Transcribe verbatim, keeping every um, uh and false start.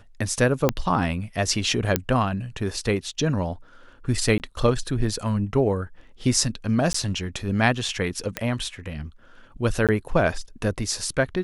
instead of applying, as he should have done, to the States General, who sate close to his own door, he sent a messenger to the magistrates of Amsterdam, with a request that the suspected